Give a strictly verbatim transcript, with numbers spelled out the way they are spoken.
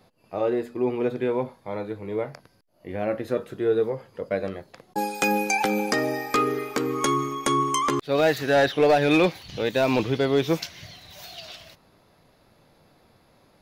আৰু আজি স্কুলো সোনকালে ছুটি হ'ব কাৰণ আজি শনিবাৰ এঘাৰ ত্ৰিছত ছুটি হৈ যাব তো পাই যাম ইয়াত সো গাইছ এতিয়া স্কুলৰ পৰা আহিলোঁ তো এতিয়া মধুই পাই গৈছোঁ